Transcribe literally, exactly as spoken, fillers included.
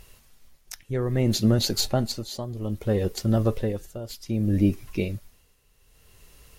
He remains the most expensive Sunderland player to never play a first-team league game.